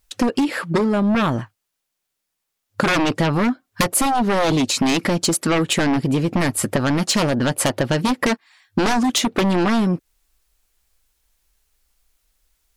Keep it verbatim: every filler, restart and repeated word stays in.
что их было мало. Кроме того, оценивая личные качества ученых девятнадцатого – начала двадцатого века, мы лучше понимаем,